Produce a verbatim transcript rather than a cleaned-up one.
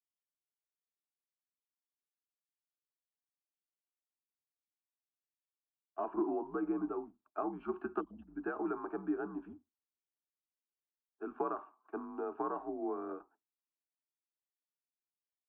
عفروتو والله جامد أوي أوي. شفت أنت الصوت بتاعه لما كان بيغني فيه؟ الفرح كان فرحه.